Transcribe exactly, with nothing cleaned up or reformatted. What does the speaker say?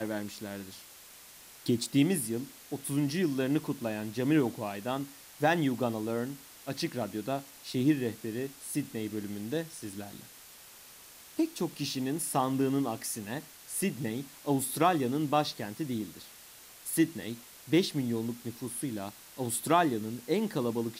vermişlerdir. Geçtiğimiz yıl otuzuncu yıllarını kutlayan Jamiroquai'dan When You Gonna Learn, Açık Radyo'da Şehir Rehberi Sydney bölümünde sizlerle. Pek çok kişinin sandığının aksine Sydney, Avustralya'nın başkenti değildir. Sydney, beş milyonluk nüfusuyla Avustralya'nın en kalabalık